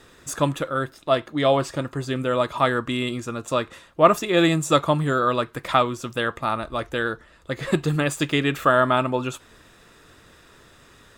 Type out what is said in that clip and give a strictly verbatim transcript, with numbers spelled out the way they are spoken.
come to Earth, like, we always kind of presume they're like higher beings, and it's like, what if the aliens that come here are like the cows of their planet, like they're like a domesticated farm animal just